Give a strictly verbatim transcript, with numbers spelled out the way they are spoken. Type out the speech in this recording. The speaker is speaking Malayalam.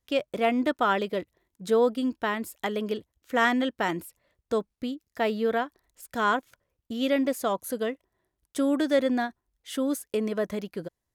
ക്ക് രണ്ട് പാളികൾ (ജോഗിംഗ് പാന്റ്സ് അല്ലെങ്കിൽ ഫ്ലാനൽ പാന്റ്സ്), തൊപ്പി, കയ്യുറ, സ്കാർഫ്, ഈരണ്ട് സോക്സുകൾ, ചൂടുതരുന്ന ഷൂസ് എന്നിവ ധരിക്കുക.